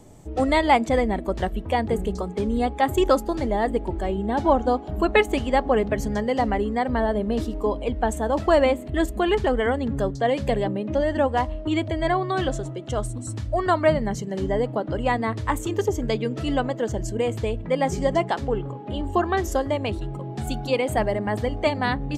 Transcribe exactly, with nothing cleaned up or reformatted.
Una lancha de narcotraficantes que contenía casi dos toneladas de cocaína a bordo fue perseguida por el personal de la Marina Armada de México el pasado jueves, los cuales lograron incautar el cargamento de droga y detener a uno de los sospechosos, un hombre de nacionalidad ecuatoriana, a ciento sesenta y un kilómetros al sureste de la ciudad de Acapulco, informa El Sol de México. Si quieres saber más del tema,